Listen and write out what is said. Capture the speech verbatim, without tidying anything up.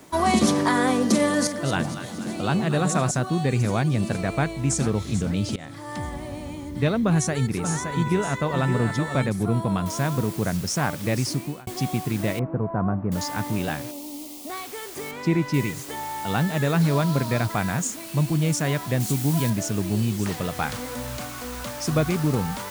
Elang. Elang adalah salah satu dari hewan yang terdapat di seluruh Indonesia. Dalam bahasa Inggris, eagle atau elang merujuk pada burung pemangsa berukuran besar dari suku Accipitridae terutama genus Aquila. Ciri-ciri. Elang adalah hewan berdarah panas, mempunyai sayap dan tubuh yang diselubungi bulu pelepah. Sebagai burung,